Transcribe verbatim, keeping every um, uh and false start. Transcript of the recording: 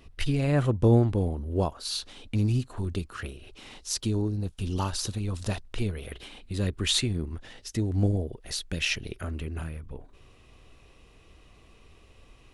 Pierre Bourbon was, in an equal degree, skilled in the philosophy of that period, is, I presume, still more especially undeniable.